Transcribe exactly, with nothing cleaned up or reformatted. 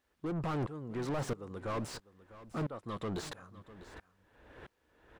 Limpang Tung is lesser than the gods, and doth not understand.